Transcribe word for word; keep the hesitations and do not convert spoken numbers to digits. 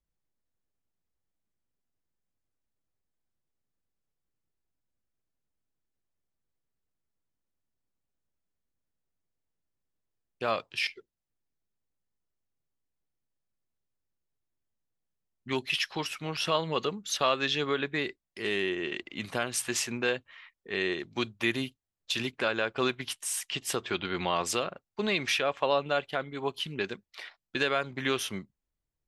Ya şu, yok hiç kurs murs almadım. Sadece böyle bir e, internet sitesinde e, bu dericilikle alakalı bir kit, kit satıyordu bir mağaza. Bu neymiş ya falan derken bir bakayım dedim. Bir de ben biliyorsun